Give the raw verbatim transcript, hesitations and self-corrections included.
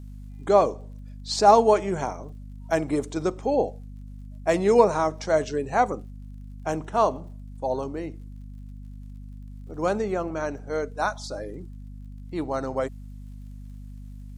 Go, sell what you have and give to the poor, and you will have treasure in heaven. And come, follow me." But when the young man heard that saying, he went away